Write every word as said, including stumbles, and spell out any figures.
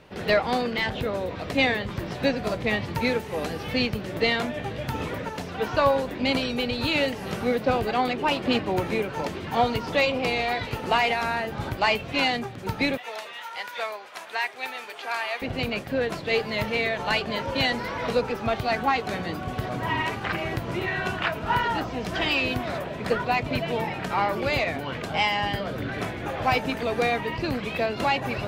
Their own natural appearance, physical appearance is beautiful and it's pleasing to them. For so many, many years, we were told that only white people were beautiful. Only straight hair, light eyes, light skin was beautiful. And so black women would try everything they could, straighten their hair, lighten their skin, to look as much like white women. This has changed because black people are aware, and white people are aware of it too, because white people